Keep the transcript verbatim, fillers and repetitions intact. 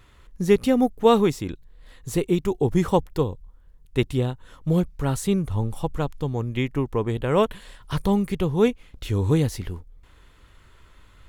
যেতিয়া মোক কোৱা হৈছিল যে এইটো অভিশপ্ত তেতিয়া মই প্ৰাচীন ধ্বংসপ্ৰাপ্ত মন্দিৰটোৰ প্ৰৱেশদ্বাৰত আতংকিত হৈ থিয় হৈ আছিলোঁ।